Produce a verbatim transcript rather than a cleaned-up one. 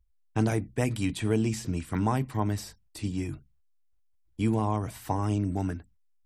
and I beg you to release me from my promise to you. You are a fine woman,